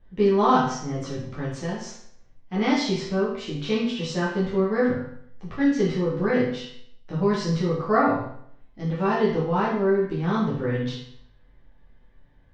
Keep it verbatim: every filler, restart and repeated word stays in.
"Be lost," answered the Princess, and as she spoke she changed herself into a river, the Prince into a bridge, the horse into a crow, and divided the wide road beyond the bridge.